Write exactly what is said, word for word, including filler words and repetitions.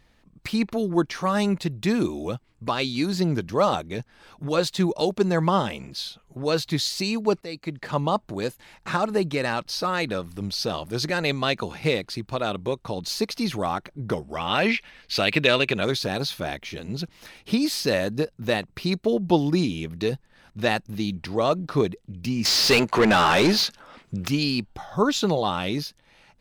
people were trying to do by using the drug was to open their minds, was to see what they could come up with. How do they get outside of themselves? There's a guy named Michael Hicks. He put out a book called sixties Rock, Garage, Psychedelic, and Other Satisfactions. He said that people believed that the drug could desynchronize, depersonalize,